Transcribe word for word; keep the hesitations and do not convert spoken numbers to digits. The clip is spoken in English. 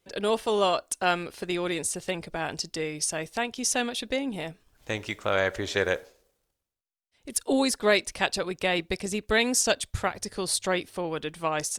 An awful lot um, for the audience to think about and to do. So thank you so much for being here. Thank you, Chloe. I appreciate it. It's always great to catch up with Gabe because he brings such practical, straightforward advice